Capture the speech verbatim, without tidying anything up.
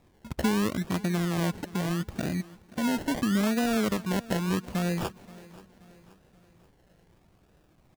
to improving our life long term. And this is nowhere I would have met them because